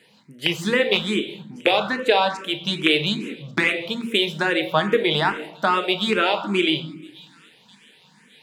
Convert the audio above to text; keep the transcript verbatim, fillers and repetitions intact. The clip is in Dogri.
जिसले मिगी बद्ध चार्ज की गेदी बैंकिंग फीस दा रिफंड मिलेआ तां मिगी राहत मिली।